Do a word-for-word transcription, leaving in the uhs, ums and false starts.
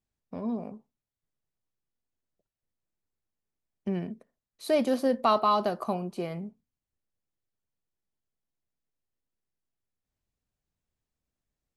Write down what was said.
哦，嗯，所以就是包包的空间。